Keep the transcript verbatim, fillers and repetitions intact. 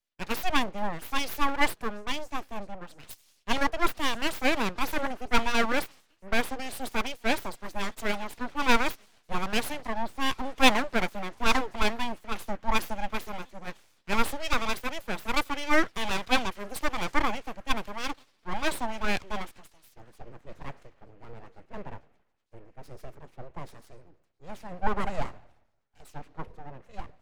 Efectivamente, seis euros con veinte céntimos más. El motivo es que además la empresa municipal de Aguas va a subir sus tarifas después de ocho años congelados y además se introduce un canon para financiar un plan de infraestructuras hídricas en la ciudad. A la subida de las tarifas se ha referido el alcalde Francisco de la Torre, dice que tiene que ver con la subida de los costes. Puede ser una cifra que llame la atención, pero en mi caso en cifras absolutas así. Y eso englobaría esos costes de energía